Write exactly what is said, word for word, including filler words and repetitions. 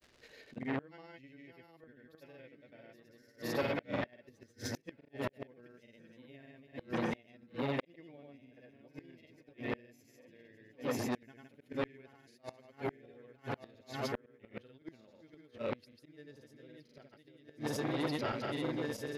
We remind you for about stuff at this headquarters in the M, and anyone that listens to this, they're not familiar with the saga or not delusional. So you see this, this, this, this, this,